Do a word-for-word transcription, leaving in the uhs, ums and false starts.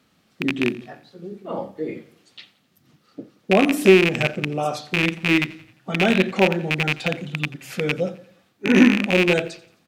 You did? Absolutely. Oh, dear. One thing happened last week. We I made a comment, I'm going to take it a little bit further, on that